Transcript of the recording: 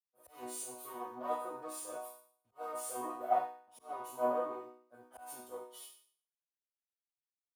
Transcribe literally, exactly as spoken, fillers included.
konsultiert Malcolm Bissett, Bill Saliba, George Mameli, and Patty Deutsch.